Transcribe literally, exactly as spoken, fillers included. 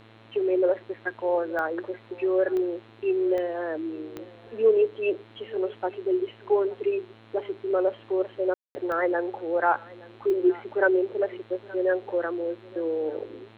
più o meno la stessa cosa. In questi giorni in um, Unity ci sono stati degli scontri, la settimana scorsa in Northern Ireland ancora, quindi sicuramente la situazione è ancora molto